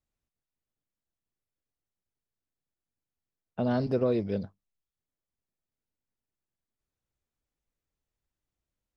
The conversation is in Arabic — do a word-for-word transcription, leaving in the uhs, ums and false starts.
انا عندي راي هنا.